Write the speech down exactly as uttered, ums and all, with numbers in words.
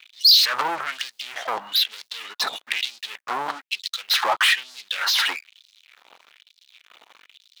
Several hundred new homes were built, leading to a boom in the construction industry.